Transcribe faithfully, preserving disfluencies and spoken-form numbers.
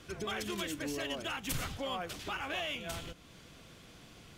Mais uma especialidade pra conta! Parabéns!